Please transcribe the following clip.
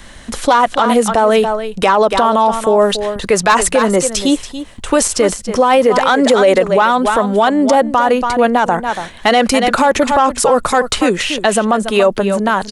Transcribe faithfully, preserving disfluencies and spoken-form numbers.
Flat on his belly, galloped on all fours, took his basket in his teeth, twisted, glided, undulated, wound from one dead body to another, and emptied the cartridge box or cartouche as a monkey opens a nut.